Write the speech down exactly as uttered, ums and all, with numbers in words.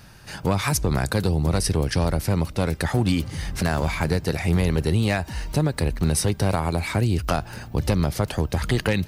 وحسب ما أكده مراسل وجارة فام مختار الكحولي فإن وحدات الحماية المدنية تمكنت من السيطرة على الحريق، وتم فتح تحقيق